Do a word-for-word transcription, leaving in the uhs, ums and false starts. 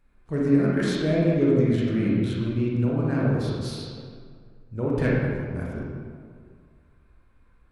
For the understanding of these dreams, we need no analysis, no technical method.